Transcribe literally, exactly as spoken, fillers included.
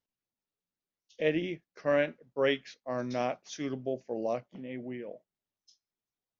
Eddy current brakes are not suitable for locking a wheel.